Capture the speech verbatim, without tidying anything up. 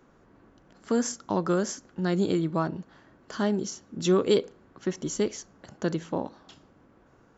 first August nineteen eighty one, time is zero eight fifty six thirty four.